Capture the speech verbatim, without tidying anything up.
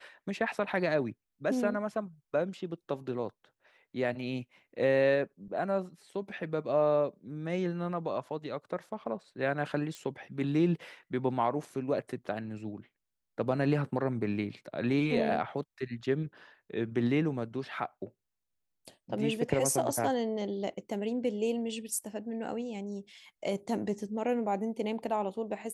مش هيحصل حاجة قوي، بس انا مم. مثلا بمشي بالتفضيلات. يعني ايه؟ آه انا الصبح ببقى مايل ان انا ابقى فاضي اكتر، فخلاص يعني اخليه الصبح. بالليل بيبقى معروف في الوقت بتاع النزول. طب انا ليه هتمرن بالليل؟ ليه مم. احط الجيم بالليل وما ادوش حقه؟ طب دي مش الفكرة بتحس مثلا اصلا بتاعتي. ان ال- التمرين بالليل مش بتستفاد منه قوي يعني؟ التم- بتتمرن وبعدين تنام كده على طول، بحس